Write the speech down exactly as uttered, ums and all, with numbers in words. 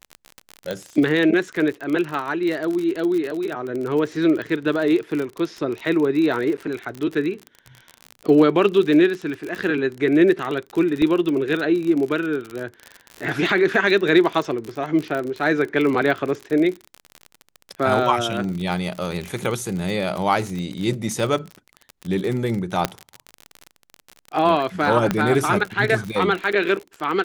بس ما هي الناس كانت املها عاليه قوي قوي قوي على ان هو السيزون الاخير ده بقى يقفل القصه الحلوه دي، يعني يقفل الحدوته دي. وبرده دينيريس اللي في الاخر اللي اتجننت على الكل دي برده من غير اي مبرر. في حاجه في حاجات غريبه حصلت بصراحه، مش مش عايز اتكلم عليها خلاص تاني. ف... هو عشان يعني هي الفكره بس ان هي هو عايز يدي سبب للاندنج بتاعته. اه ف... هو دينيريس عمل حاجه عمل حاجه غير فعمل